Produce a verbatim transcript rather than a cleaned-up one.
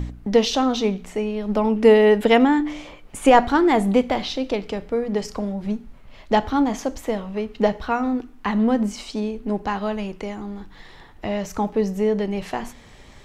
de changer le tir. Donc, de vraiment, c'est apprendre à se détacher quelque peu de ce qu'on vit, d'apprendre à s'observer, puis d'apprendre à modifier nos paroles internes, euh, ce qu'on peut se dire de néfaste.